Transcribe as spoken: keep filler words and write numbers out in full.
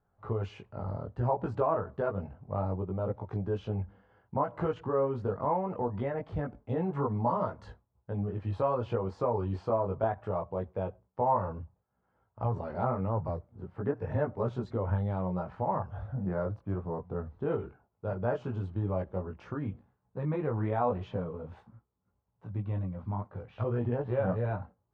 Kush uh, to help his daughter, Devin, uh, with a medical condition. Mont Kush grows their own organic hemp in Vermont. And if you saw the show with Sully, you saw the backdrop, like that farm. I was like, I don't know about, forget the hemp. Let's just go hang out on that farm. Yeah, it's beautiful up there. Dude, that, that should just be like a retreat. They made a reality show of the beginning of Mont Kush. Oh, they did? Yeah, yeah. yeah.